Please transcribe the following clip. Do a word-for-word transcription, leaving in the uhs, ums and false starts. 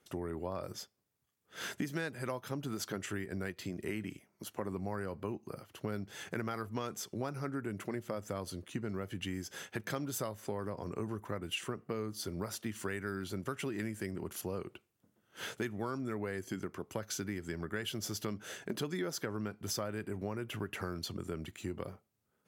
story was. These men had all come to this country in nineteen eighty as part of the Mariel boat lift, when, in a matter of months, one hundred twenty-five thousand Cuban refugees had come to South Florida on overcrowded shrimp boats and rusty freighters and virtually anything that would float. They'd wormed their way through the perplexity of the immigration system until the U S government decided it wanted to return some of them to Cuba.